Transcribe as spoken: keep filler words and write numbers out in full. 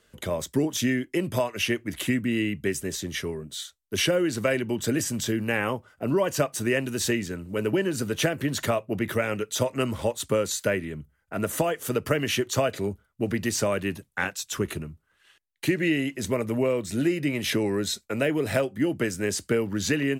Podcast brought to you in partnership with Q B E Business Insurance. The show is available to listen to now and right up to the end of the season, when the winners of the Champions Cup will be crowned at Tottenham Hotspur Stadium and the fight for the Premiership title will be decided at Twickenham. Q B E is one of the world's leading insurers, and they will help your business build resilient